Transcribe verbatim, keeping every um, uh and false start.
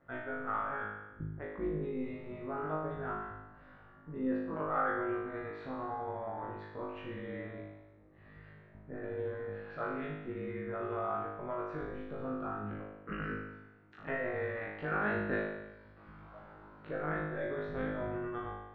Esatto. E quindi vale la pena di esplorare quello che sono gli scorci eh, salienti dalla circonvallazione di Città Sant'Angelo. E chiaramente, chiaramente questo è un